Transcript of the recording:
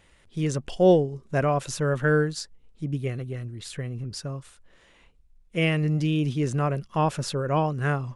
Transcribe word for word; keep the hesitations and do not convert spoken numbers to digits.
He is a Pole, that officer of hers, he began again, restraining himself. And indeed, he is not an officer at all now.